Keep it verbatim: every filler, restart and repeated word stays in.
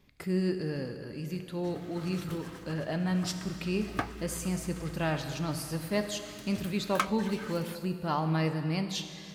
que uh, editou o livro uh, Amamos Porquê? A ciência por trás dos nossos afetos. Entrevista ao público a Filipa Almeida Mendes,